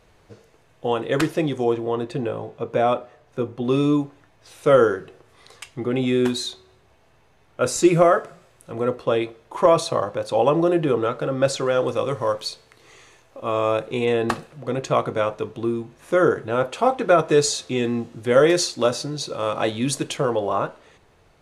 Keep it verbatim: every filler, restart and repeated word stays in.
on everything you've always wanted to know about the blue third. I'm going to use a C harp. I'm going to play cross harp. That's all I'm going to do. I'm not going to mess around with other harps. Uh, and I'm going to talk about the blue third. Now, I've talked about this in various lessons. Uh, I use the term a lot.